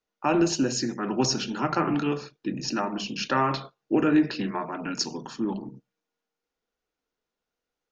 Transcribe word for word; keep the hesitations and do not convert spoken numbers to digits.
Alles lässt sich auf einen russischen Hackerangriff, den Islamischen Staat oder den Klimawandel zurückführen.